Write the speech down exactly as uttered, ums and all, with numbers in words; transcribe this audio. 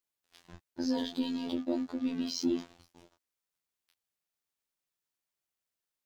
Возрождение ребенка би би си.